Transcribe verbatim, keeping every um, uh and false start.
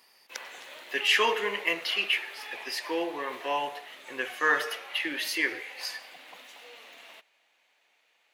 The children and teachers at the school were involved in the first two series.